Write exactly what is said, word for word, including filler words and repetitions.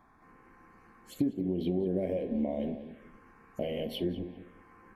Stupid was the word I had in mind, I answered.